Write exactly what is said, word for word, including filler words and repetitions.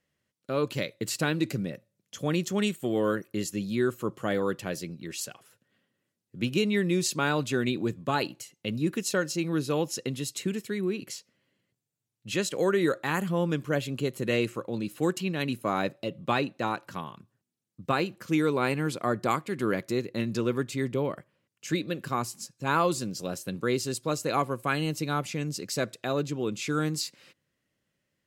Okay, it's time to commit. twenty twenty-four is the year for prioritizing yourself. Begin your new smile journey with Byte, and you could start seeing results in just two to three weeks. Just order your at-home impression kit today for only fourteen ninety-five at byte dot com. Byte clear aligners are doctor-directed and delivered to your door. Treatment costs thousands less than braces, plus they offer financing options, accept eligible insurance.